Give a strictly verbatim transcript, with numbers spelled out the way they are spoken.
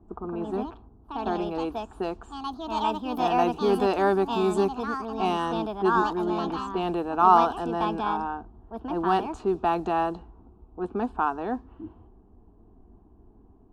classical music, starting at age six, and I'd hear the Arabic, hear the Arabic music and didn't really understand it at all. And then uh, I went to Baghdad with my father,